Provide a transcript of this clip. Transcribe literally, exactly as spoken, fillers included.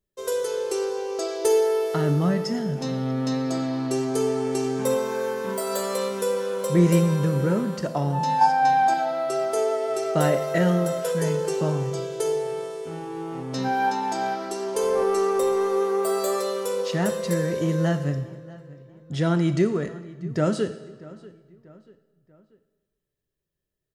Einmal down, reading The Road to Oz by L. Frank Baum. Chapter eleven. Johnny Do It, Does It?